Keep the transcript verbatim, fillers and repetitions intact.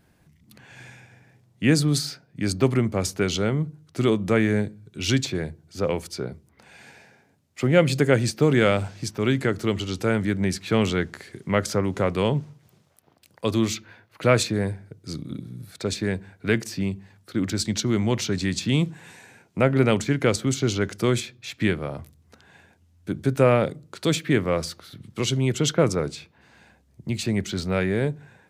Jezus jest dobrym pasterzem, który oddaje życie za owce. Przypomniała mi się taka historia, historyjka, którą przeczytałem w jednej z książek Maxa Lucado. Otóż w klasie, w czasie lekcji, w której uczestniczyły młodsze dzieci, nagle nauczycielka słyszy, że ktoś śpiewa. Pyta, kto śpiewa? Proszę mi nie przeszkadzać. Nikt się nie przyznaje.